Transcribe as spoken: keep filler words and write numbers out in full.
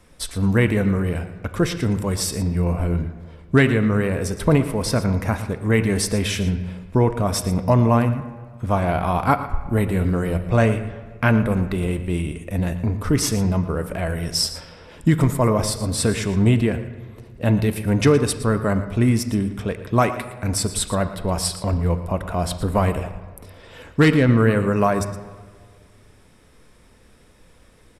It's from Radio Maria, a Christian voice in your home. Radio Maria is a twenty-four seven Catholic radio station broadcasting online via our app, Radio Maria Play, and on D A B in an increasing number of areas. You can follow us on social media, and if you enjoy this program, please do click like and subscribe to us on your podcast provider. Radio Maria relies